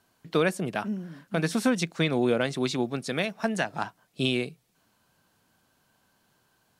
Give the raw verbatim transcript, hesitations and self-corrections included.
입도를 했습니다. 음. 그런데 수술 직후인 오후 열한 시 오십오 분쯤에 환자가 이